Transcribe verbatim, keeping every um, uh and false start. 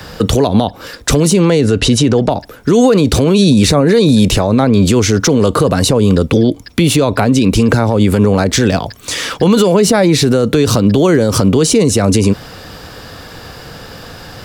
土老帽，重庆妹子脾气都爆。如果你同意以上任意一条，那你就是中了刻板效应的毒，必须要赶紧听开号一分钟来治疗。我们总会下意识的对很多人、很多现象进行